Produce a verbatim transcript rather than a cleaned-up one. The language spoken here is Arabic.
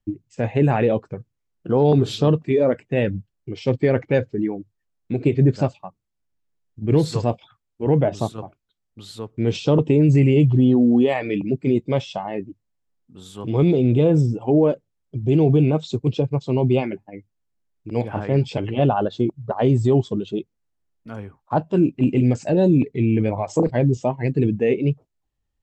يسهلها عليه اكتر، اللي هو مش بالظبط. شرط يقرا كتاب، مش شرط يقرا كتاب في اليوم، ممكن يبتدي لا. بصفحه، بنص بالظبط. صفحه، بربع بالظبط. صفحه. بالظبط. مش شرط ينزل يجري ويعمل، ممكن يتمشى عادي. بالظبط. المهم انجاز هو بينه وبين نفسه يكون شايف نفسه ان هو بيعمل حاجه، ان هو دي حرفيا حقيقة. شغال على شيء، عايز يوصل لشيء. ايوه. حتى ال- ال- المساله اللي اللي بتعصبني في الحاجات دي الصراحه، الحاجات اللي بتضايقني،